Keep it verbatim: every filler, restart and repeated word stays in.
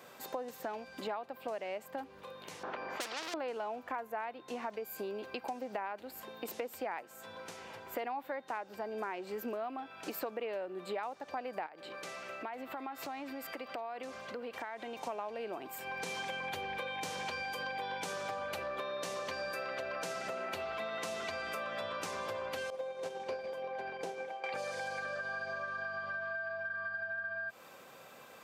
exposição de Alta Floresta, segundo leilão Casari e Rabecini e convidados especiais. Serão ofertados animais de esmama e sobreano de alta qualidade. Mais informações no escritório do Ricardo Nicolau Leilões.